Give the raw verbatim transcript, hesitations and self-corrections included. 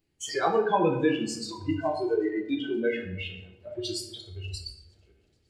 See, I'm going to call it a vision system. He calls it a, a digital measuring machine, which is just a vision system.